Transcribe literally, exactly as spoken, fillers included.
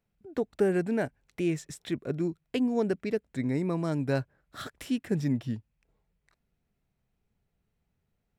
Doctor ꯑꯗꯨꯅ test strip ꯑꯗꯨ ꯑꯩꯉꯣꯟꯗ ꯄꯤꯔꯛꯇ꯭ꯔꯤꯉꯩ ꯃꯃꯥꯡꯗ ꯍꯥꯛꯊꯤ ꯈꯟꯖꯤꯟꯈꯤ꯫